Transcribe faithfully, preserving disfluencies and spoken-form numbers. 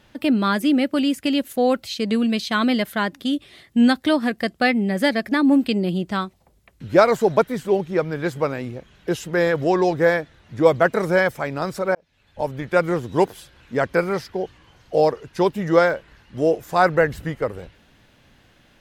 कि माजी में पुलिस के लिए फोर्थ शेड्यूल में शामिल अफराद की नकलो हरकत पर नजर रखना मुमकिन नहीं था। ग्यारह सौ बत्तीस लोगों की हमने लिस्ट बनाई है। इसमें वो लोग हैं जो अबेटर्स हैं, फाइनेंसर है ऑफ द टेररिस्ट ग्रुप्स या टेररिस्ट को, और चौथी जो है वो फायर ब्रांड स्पीकर हैं।